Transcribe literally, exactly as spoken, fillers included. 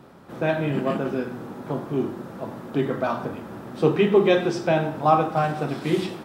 That means what does it conclude? A bigger balcony. So people get to spend a lot of times at the beach.